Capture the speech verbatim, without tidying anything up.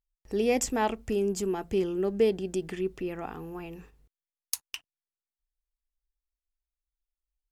Liet mar piny Jumapil nobedi digri piero ang'wen.